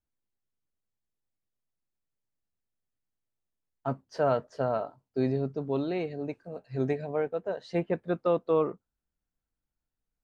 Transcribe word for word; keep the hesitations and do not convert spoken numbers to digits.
আচ্ছা আচ্ছা, তুই যেহেতু বললি হেলদি হেলদি খাবারের কথা, সেই ক্ষেত্রে তো তোর